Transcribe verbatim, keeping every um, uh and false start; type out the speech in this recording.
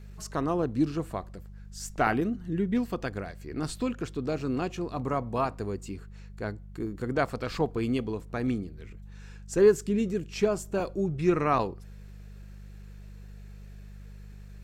С канала «Биржа фактов». Сталин любил фотографии настолько, что даже начал обрабатывать их, как, когда фотошопа и не было в помине даже. Советский лидер часто убирал